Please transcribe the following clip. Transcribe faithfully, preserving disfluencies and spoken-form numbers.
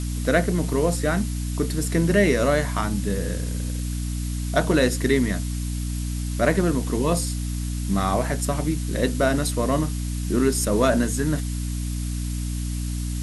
كنت راكب ميكروباص يعني، كنت في اسكندريه رايح عند اكل ايس كريم يعني. فراكب الميكروباص مع واحد صاحبي، لقيت بقى ناس ورانا بيقولوا للسواق نزلنا